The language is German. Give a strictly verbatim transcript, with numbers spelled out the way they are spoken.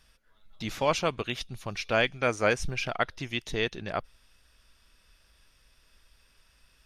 Die Forscher berichten von steigender seismischer Aktivität in der